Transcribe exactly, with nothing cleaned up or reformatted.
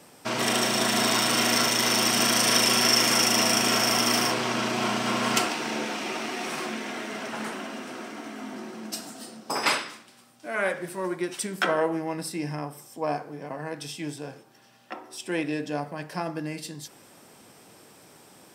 Alright, before we get too far, we want to see how flat we are. I just use a straight edge off my combinations.